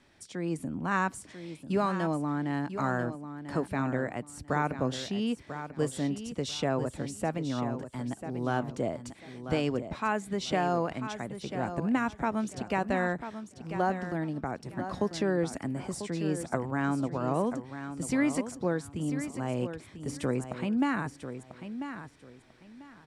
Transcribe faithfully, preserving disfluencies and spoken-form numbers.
and laughs. And you all laughs. know Alana, you our know Alana, co-founder our at Sproutable. She Sproutable. listened she to the show with her seven-year-old and loved it. And loved they would it. pause the show and try to figure out the math problems together. Loved learning about different cultures and the histories around the world. The series explores themes like the stories behind math,